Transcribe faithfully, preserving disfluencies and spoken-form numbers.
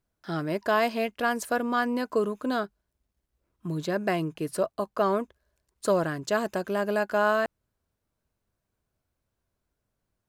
हांवें काय हें ट्रांस्फर मान्य करूंक ना. म्हज्या बँकेचो अकावंट चोरांच्या हाताक लागला काय?